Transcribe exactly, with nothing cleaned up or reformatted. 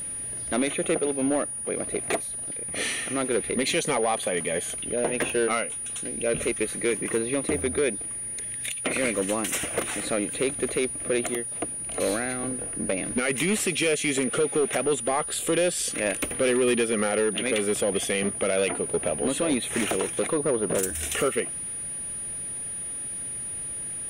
Now make sure to tape a little bit more. Wait, my tape this. Okay, I'm not good at taping. Make sure it's not lopsided, guys. You gotta make sure. All right. You gotta tape this good, because if you don't tape it good, you're gonna go blind. And so you take the tape, put it here, go around, bam. Now I do suggest using Cocoa Pebbles box for this. Yeah. But it really doesn't matter because it's all the same. But I like Cocoa Pebbles. Most so. I use Fruity Pebbles, but Cocoa Pebbles are better. Perfect.